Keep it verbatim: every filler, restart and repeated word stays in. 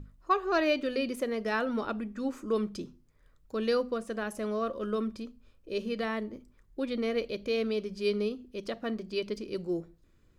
horhorejo leydi Sénégal mo Abdou Diouf lomti ko Léopold Sédar Senghor o lomti e hidande ujunere e temede jeenayi e capanɗe jeetati e goho